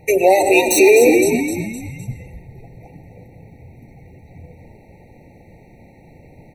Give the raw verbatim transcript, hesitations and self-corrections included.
You want me to?